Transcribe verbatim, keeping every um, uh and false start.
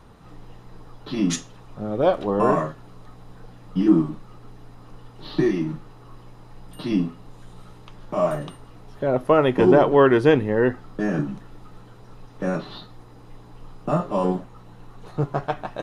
P. Uh, that word. R. U. C. T. I. It's kind of funny because that word is in here. N. S. Uh-oh.